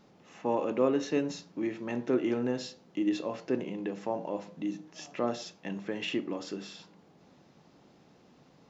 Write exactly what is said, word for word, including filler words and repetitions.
for adolescents with mental illness IT is often in the form of distrust and friendship losses